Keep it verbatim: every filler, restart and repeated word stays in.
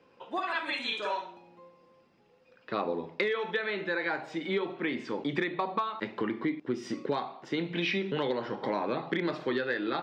Buon appetito! Cavolo. E ovviamente ragazzi io ho preso i tre babà, eccoli qui, questi qua semplici, uno con la cioccolata, prima sfogliatella,